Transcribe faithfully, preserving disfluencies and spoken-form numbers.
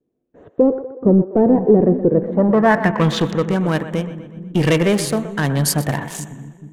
Spock compara la resurrección de Data con su propia muerte y regreso años atrás.